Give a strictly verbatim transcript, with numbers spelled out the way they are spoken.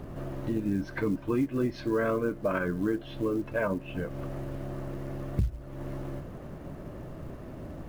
It is completely surrounded by Richland Township.